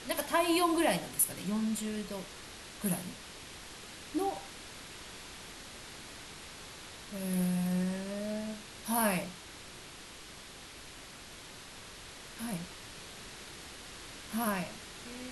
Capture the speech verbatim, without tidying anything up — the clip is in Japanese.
なんか体温ぐらいなんですかね、よんじゅうどぐらいの、へえ、はいはいはいはい。